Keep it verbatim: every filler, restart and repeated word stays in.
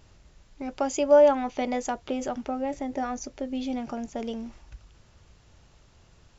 Responsible young offenders are placed on programmes centred on supervision and counselling.